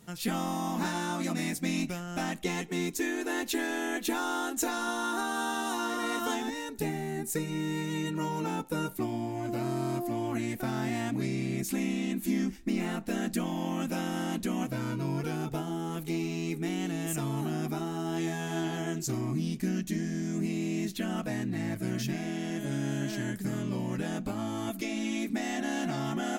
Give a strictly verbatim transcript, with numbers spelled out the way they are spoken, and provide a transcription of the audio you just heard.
I'll show how you'll miss me, but get me to the church on time. If I am dancing, roll up the floor, the floor. If I am whistling, phew me out the door, the door. The Lord above gave man an arm of iron, so he could do his job and never, never shirk. The Lord above gave man an arm of